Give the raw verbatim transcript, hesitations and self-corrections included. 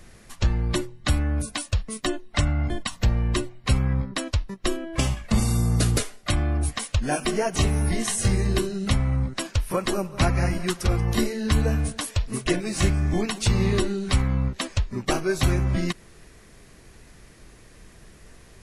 La vie a difficile, faut prendre bagaille ou tranquille. Nous que musique pour nous chill, nous pas besoin de